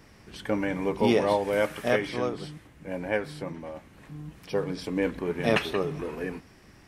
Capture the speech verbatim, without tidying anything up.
Just come in and look over yes, all the applications absolutely. and have some, uh, certainly some input into absolutely. it.